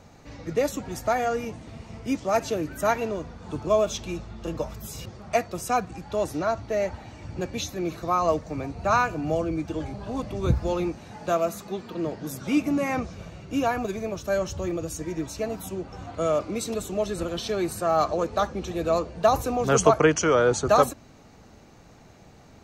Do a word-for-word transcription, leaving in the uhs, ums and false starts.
gde su pristajali i plaćali carinu dubrovački trgovci. Eto sad i to znate, napišite mi hvala u komentar, molim i drugi put, uvek volim da vas kulturno uzdignem i ajmo da vidimo šta još to ima da se vidi u Sjenicu. Uh, mislim da su možda završili sa ovoj takmičenje, da, da li se možda... Nešto pričaju, a je se...